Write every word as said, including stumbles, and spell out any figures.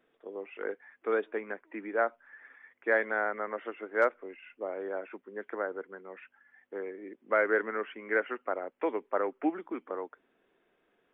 todos eh, toda esta inactividade que hai na, na nosa sociedade, pois vai a supoñer que vai haber menos eh, vai haber menos ingresos para todo, para o público e para o que